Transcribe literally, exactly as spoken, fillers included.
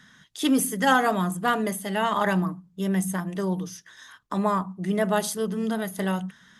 Kimisi de aramaz. Ben mesela aramam. Yemesem de olur. Ama güne başladığımda mesela